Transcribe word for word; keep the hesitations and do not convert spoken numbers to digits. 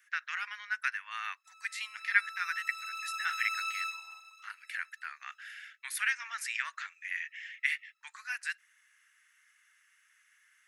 ドラマの中では黒人のキャラクターが出てくるんですね、アフリカ系のあのキャラクターが。もうそれがまず違和感で、え僕がずっと